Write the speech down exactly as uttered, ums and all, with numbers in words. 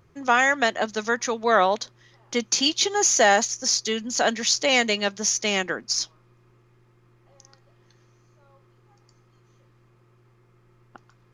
environment of the virtual world to teach and assess the students' understanding of the standards.